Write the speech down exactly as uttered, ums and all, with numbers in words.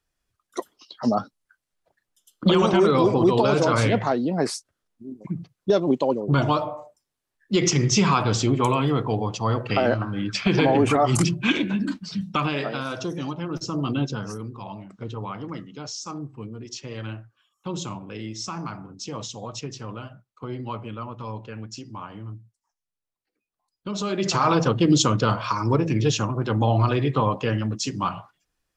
係嘛？因為我聽到個報道咧，就係前一排已經係，因為會多咗。唔係我疫情之下就少咗啦，因為個個坐喺屋企啊，未即係冇錯。但係誒，最近我聽到新聞咧，就係佢咁講嘅，佢就話因為而家新款嗰啲車咧，通常你閂埋門之後鎖車之後咧，佢外邊兩個倒後鏡會接埋噶嘛。咁所以啲賊咧就基本上就行嗰啲停車場，佢就望下你啲倒後鏡有冇接埋。